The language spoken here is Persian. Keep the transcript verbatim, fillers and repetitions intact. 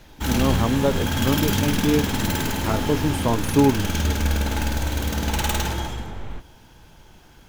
اینا همون قدر اطمینان داشتن که حرفاشون سانسور میشه.